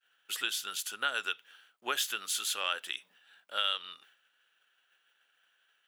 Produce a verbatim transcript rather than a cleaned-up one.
listeners to know that Western society um,